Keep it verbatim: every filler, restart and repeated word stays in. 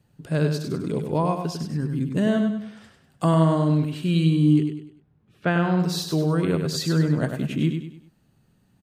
Lopez to go to the Oval Office and interview them. Um, he found the story of a Syrian refugee